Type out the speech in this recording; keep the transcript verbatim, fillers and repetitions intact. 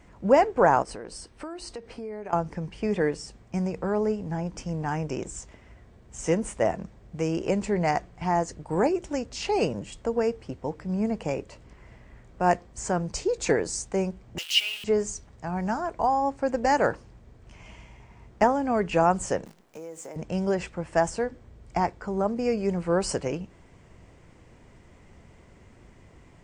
Web browsers first appeared on computers in the early nineteen nineties. Since then, the Internet has greatly changed the way people communicate. But some teachers think the changes are not all for the better. Eleanor Johnson is an English professor at Columbia University